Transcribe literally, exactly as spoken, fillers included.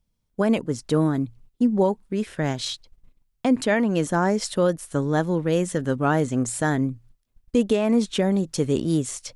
When it was dawn, he woke refreshed, and turning his eyes towards the level rays of the rising sun, began his journey to the east,